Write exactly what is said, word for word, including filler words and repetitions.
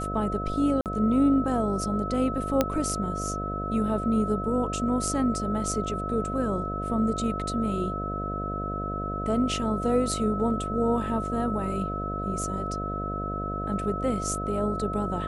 by the peal of the noon bells on the day before Christmas, you have neither brought nor sent a message of goodwill from the Duke to me. Then shall those who want war have their way, he said. And with this the elder brother